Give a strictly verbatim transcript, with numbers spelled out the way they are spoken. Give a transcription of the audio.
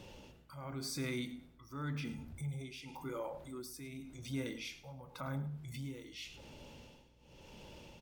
How to say virgin in Haitian Creole? You will say vierge. One more time, vierge.